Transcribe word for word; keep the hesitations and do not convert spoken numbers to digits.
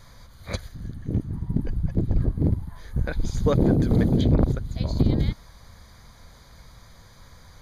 I just left the dimensions. That's all.